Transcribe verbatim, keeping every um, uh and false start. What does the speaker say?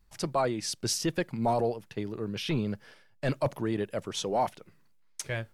to buy a specific model of Taylor machine and upgrade it ever so often. Okay.